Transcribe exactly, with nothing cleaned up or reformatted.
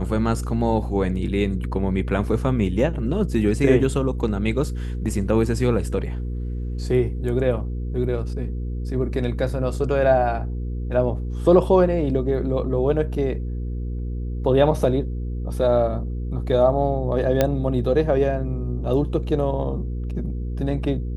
fue más como juvenil y en- como mi plan fue familiar, ¿no? Si yo hubiese ido yo Sí, solo con amigos, distinta hubiese sido la historia. sí, yo creo, yo creo, sí. Sí, porque en el caso de nosotros era, éramos solo jóvenes y lo que, lo, lo bueno es que podíamos salir. O sea, nos quedábamos, hab- habían monitores, habían adultos que no, que tenían que